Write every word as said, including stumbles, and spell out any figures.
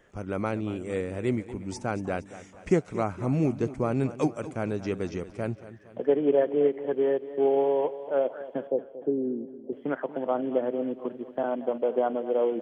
پەرلەمانی هەرێمی کوردستاندا پێکڕا هەموو دەتوانن ئەو ئەرکانە جێبەجێ بکەن؟ ئەگەر ئیرادەیەک هەبێت بۆ خستنەسەرکردنی سیستەمی حکومڕانی لە هەرێمی کوردستان بەم بەدامەزراوەی